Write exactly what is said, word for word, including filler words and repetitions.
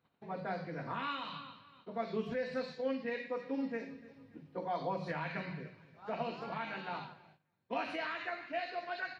पता कि हाँ, तो कहा दूसरे शख्स कौन थे? तो तुम थे। तो कहा गौसे आजम थे। कहो सुभान अल्लाह, गौसे आजम थे जो मदद